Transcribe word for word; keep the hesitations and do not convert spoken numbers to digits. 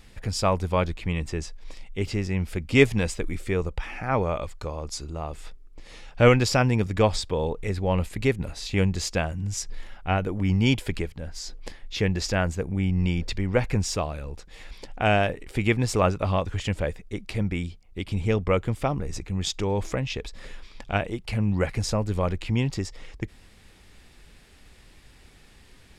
reconcile divided communities. It is in forgiveness that we feel the power of God's love. Her understanding of the gospel is one of forgiveness. She understands uh, that we need forgiveness. She understands that we need to be reconciled. Uh, forgiveness lies at the heart of the Christian faith. It can be, it can heal broken families. It can restore friendships. Uh, it can reconcile divided communities. The